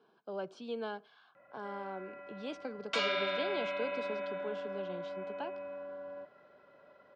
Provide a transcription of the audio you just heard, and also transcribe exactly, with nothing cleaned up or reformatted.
латино. Ам, есть как бы такое убеждение, что это все-таки больше для женщин. Это так?